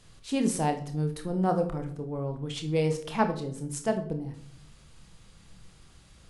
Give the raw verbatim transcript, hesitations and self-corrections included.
She decided to move to another part of the world where she raised cabbages instead of banana.